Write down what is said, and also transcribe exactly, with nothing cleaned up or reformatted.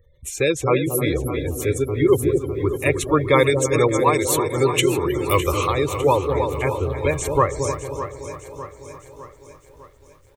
Says how you feel and says it beautifully with expert guidance and a wide assortment of jewelry of the highest quality at the best price.